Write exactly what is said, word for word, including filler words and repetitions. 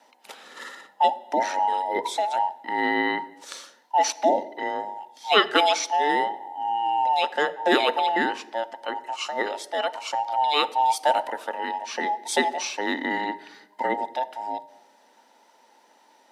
Пошумел обсудим. Ну что, я, конечно, некая, я понимаю, что это профессия старая, причем для меня это не старая профессия, семь души, про вот это вот.